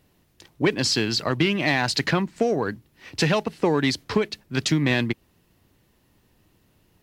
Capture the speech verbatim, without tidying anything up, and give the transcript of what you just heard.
Witnesses are being asked to come forward to help authorities put the two men